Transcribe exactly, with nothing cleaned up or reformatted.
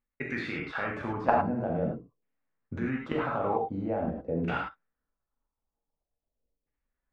뜻이 잘 들어오지 않는다면 늙게 하다로 이해하면 된다.